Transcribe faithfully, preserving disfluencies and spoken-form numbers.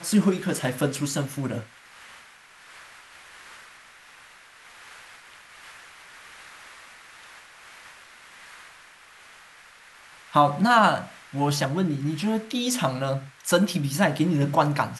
最后一刻才分出胜负的。好，那我想问你，你觉得第一场呢，整体比赛给你的观感